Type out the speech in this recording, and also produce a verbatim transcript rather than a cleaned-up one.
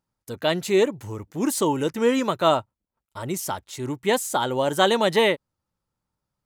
पुस्तकांचेर भरपूर सवलत मेळ्ळी म्हाका. आनी सातशे रुपया साल्वार जाले म्हाजे.